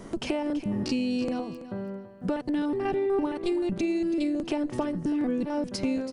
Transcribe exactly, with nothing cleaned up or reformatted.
can't deal. But no matter what you do, you can't find the root of two.